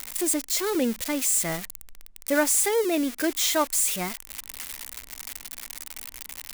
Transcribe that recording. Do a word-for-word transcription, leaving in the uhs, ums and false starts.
This is a charming place, sir. There are so many good shops here.